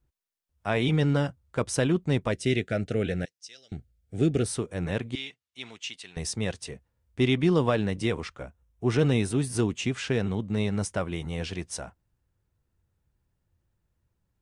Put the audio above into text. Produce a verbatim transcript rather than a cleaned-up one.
А именно, к абсолютной потере контроля над телом, выбросу энергии и мучительной смерти, перебила Вальна девушка, уже наизусть заучившая нудные наставления жреца.